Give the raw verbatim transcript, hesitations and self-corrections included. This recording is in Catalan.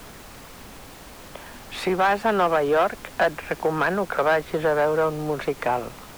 Si vas a Nova York, et recomano que vagis a veure un musical.